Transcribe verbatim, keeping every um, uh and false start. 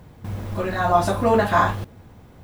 กรุณารอสักครู่นะคะ